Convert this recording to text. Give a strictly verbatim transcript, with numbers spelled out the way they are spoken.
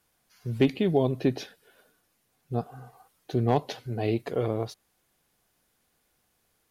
Vicky wanted to not make a